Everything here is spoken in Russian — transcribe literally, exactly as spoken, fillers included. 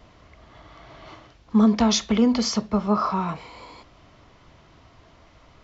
монтаж плинтуса пвх